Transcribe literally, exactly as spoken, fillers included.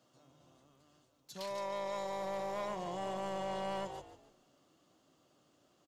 تا